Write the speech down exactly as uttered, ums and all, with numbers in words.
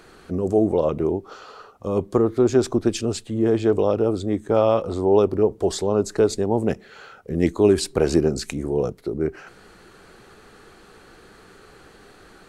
novou vládu, protože skutečností je, že vláda vzniká z voleb do poslanecké sněmovny, nikoliv z prezidentských voleb. To by